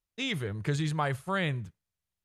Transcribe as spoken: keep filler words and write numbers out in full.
leave him because he's my friend.